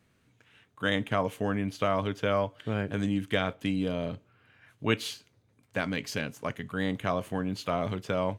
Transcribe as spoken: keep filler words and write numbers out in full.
Grand Californian style hotel. Right. And then you've got the, uh, which that makes sense, like a Grand Californian style hotel.